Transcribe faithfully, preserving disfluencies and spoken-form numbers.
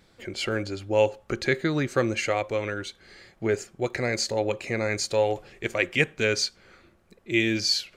concerns as well, particularly from the shop owners with what can I install, what can't I install, if I get this, is